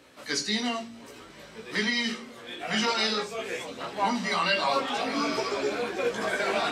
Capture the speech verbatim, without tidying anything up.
Christine, Willi, Michael und die anderen auch.